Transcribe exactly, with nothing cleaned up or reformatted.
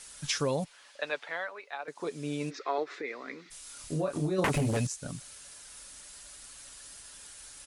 natural, and apparently adequate means all failing, what will convince them?